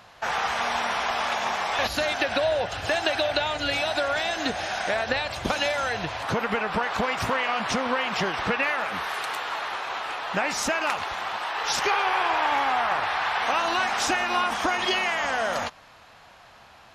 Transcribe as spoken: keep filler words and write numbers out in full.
Saved a goal, then they go down to the other end, and that's Panarin. Could have been a breakaway three on two Rangers. Panarin, nice setup, score! Alexei Lafreniere!